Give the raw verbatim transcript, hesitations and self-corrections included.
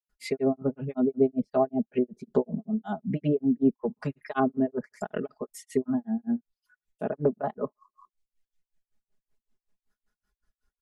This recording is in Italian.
Se quando facevano dei Benetton aprire tipo una B and B con che camere per fare la colazione sarebbe bello.